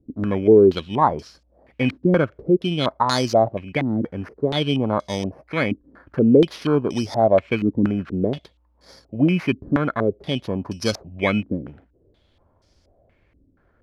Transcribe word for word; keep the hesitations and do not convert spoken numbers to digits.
and the worries of life, instead of taking our eyes off of God and striving in our own strength to make sure that we have our physical needs met. We should turn our attention to just one thing.